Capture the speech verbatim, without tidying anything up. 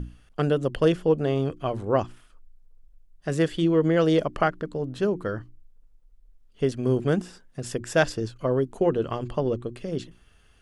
under the playful name of Ruff, as if he were merely a practical joker. His movements and successes are recorded on public occasion.